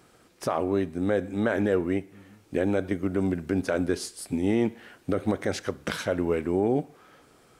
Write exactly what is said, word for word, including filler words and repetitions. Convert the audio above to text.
تعويض معنوي، لان غادي يقول لهم البنت عندها ست سنين دونك ما كانش كتدخل والو.